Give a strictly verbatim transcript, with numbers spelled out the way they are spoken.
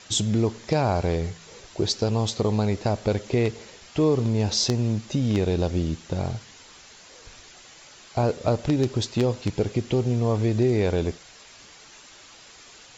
sbloccare questa nostra umanità perché torni a sentire la vita, a aprire questi occhi perché tornino a vedere le